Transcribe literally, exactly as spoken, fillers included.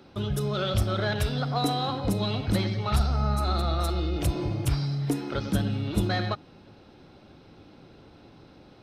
ដួលសុរិនល្អវងក្តីស្មានប្រសិនបែប